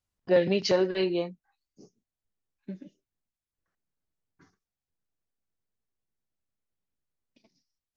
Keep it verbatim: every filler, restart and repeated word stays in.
गर्मी चल रही है।